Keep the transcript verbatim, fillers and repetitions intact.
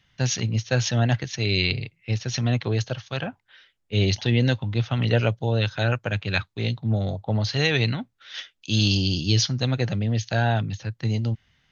Estas- en estas semanas que se, esta semana que voy a estar fuera, eh, estoy viendo con qué familiar la puedo dejar para que las cuiden como, como se debe, ¿no? Y, y es un tema que también me está, me está teniendo